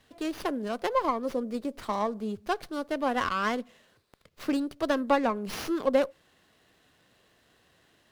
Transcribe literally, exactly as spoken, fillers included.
Jeg kjenner at jeg må ha noe sånn digital detox, men at jeg bare er flink på den balansen, og det